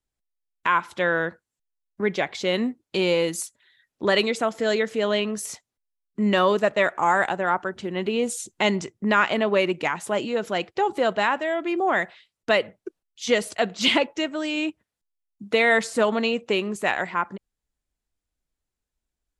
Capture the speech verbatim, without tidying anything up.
after rejection is letting yourself feel your feelings, know that there are other opportunities, and not in a way to gaslight you of like, don't feel bad, there will be more, but just objectively, there are so many things that are happening